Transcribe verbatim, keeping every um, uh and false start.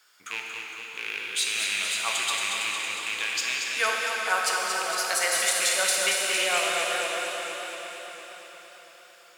på simpelthen også autoteknologi-uddannelsen, ikke? Jo, autoteknologi også. Altså jeg synes måske også lidt mere